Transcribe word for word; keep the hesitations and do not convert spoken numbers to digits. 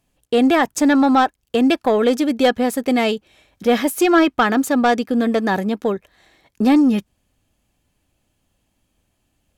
എൻറെ അച്ഛനമ്മമാർ എൻറെ കോളേജ് വിദ്യാഭ്യാസത്തിനായി രഹസ്യമായി പണം സമ്പാദിക്കുന്നുണ്ടെന്നറിഞ്ഞപ്പോൾ ഞാൻ ഞെ